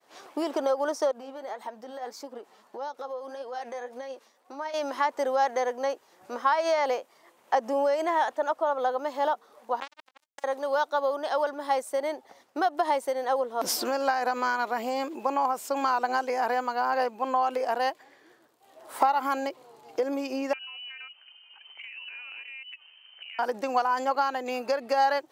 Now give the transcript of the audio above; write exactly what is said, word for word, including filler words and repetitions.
wiilka nagula soo dhiibin alxamdulillah alshukri waa qabownay waa dharagnay may maxaatir waa dharagnay maxaa yeelay adduun weynaha tan akoob laga ma helo waxa dharagnay waa qabownay awal ma haysanin ma bahaysanin awal hor bismillaahir rahmaanir rahiim buno hasmaalan ali are magaaga buno ali are farahan ilmi iida alidin wala ñogaana ni gargaaren